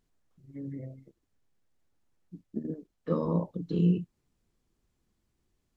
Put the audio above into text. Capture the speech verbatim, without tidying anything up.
Eh, do, di,